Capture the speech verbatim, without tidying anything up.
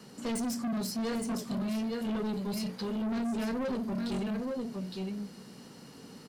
Te haces conocida, esas comedias, lo impositor, lo más largo de cualquier, largo de cualquier